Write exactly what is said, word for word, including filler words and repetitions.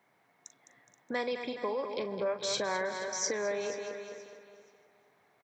Many people in Berkshire, Surrey.